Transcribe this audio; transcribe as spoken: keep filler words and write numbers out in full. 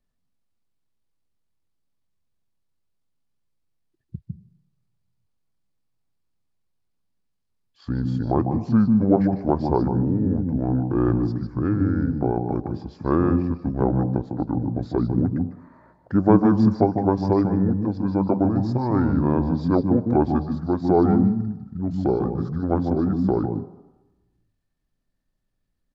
Sim, sim, mas tu, se, tu acha que tu vai sair muito, ano- é, mês que vem, pra, pra ir pra essas festas, tu realmente tá se programando pra sair muito? Porque vai ver, você fala que vai sair muito, às vezes acaba nem saindo, né? Às vezes é o contrário, você diz que vai sair e não sai, diz que não vai sair e sai.